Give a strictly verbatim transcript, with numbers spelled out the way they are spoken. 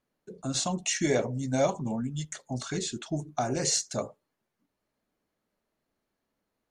Un sanctuaire mineur dont l'unique entrée se trouve à l'est.